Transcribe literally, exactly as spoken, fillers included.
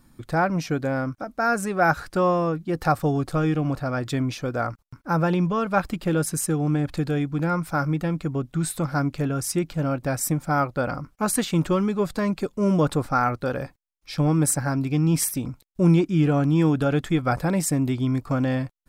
تر می شدم و بعضی وقتا یه تفاوتایی رو متوجه می شدم. اولین بار وقتی کلاس سوم ابتدایی بودم فهمیدم که با دوست و همکلاسی کنار دستیم فرق دارم. راستش اینطور می گفتن که اون با تو فرق داره. شما مثل همدیگه نیستین. اون یه ایرانی و داره توی وطنش زندگی میکنه